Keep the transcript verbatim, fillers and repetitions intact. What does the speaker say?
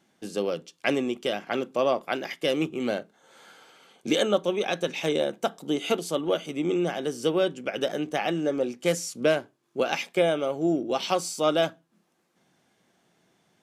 الزواج، عن النكاح، عن الطلاق، عن أحكامهما، لأن طبيعة الحياة تقضي حرص الواحد منا على الزواج بعد أن تعلم الكسب وأحكامه وحصله.